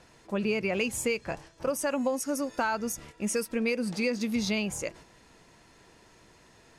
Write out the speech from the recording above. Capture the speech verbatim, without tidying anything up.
Collier e a Lei Seca trouxeram bons resultados em seus primeiros dias de vigência.